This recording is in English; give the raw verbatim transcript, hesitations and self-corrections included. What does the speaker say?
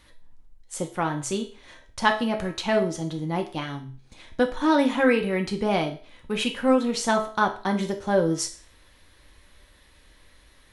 said Phronsie, tucking up her toes under the nightgown. But Polly hurried her into bed, where she curled herself up under the clothes.